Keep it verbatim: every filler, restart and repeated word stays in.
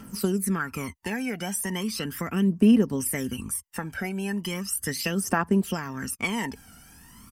Foods Market. They're your destination for unbeatable savings. From premium gifts to show-stopping flowers and